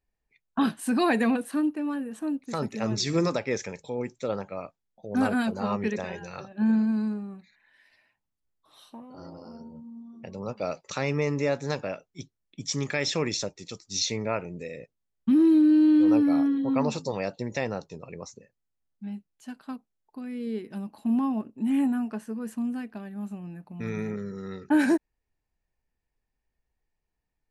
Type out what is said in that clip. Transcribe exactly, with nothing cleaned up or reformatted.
あ、すごい。でもさんてまで、さんてさんてん、あの、先まで。自分のだけですかね。こう言ったらなんか、こうなるうんうん、こかな、みう来るかたいな。なって。うん。はうん。いや、でもなんあ。か、対面でやってなんか、い、一、二回勝利したってちょっと自信があるんで、うでもなんか、他の人ーん。ともやってみたいなっていうのはありますね。めっちゃかっこいい。あの、駒を、ね、なんかすごい存在感ありますもんね、う駒の。ーん。